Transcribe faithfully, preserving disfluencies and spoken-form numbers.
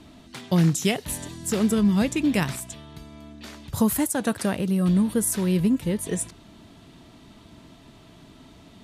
Und jetzt zu unserem heutigen Gast. Professor Doktor Eleonore Zoe Winkels ist